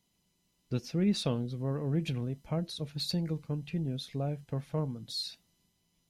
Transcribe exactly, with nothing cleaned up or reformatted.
The three songs were originally parts of a single continuous live performance.